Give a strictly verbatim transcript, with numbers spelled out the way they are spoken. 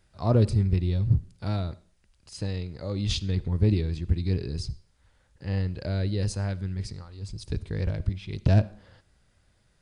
auto-tune video uh, saying, oh, you should make more videos. You're pretty good at this. And uh, yes, I have been mixing audio since fifth grade. I appreciate that.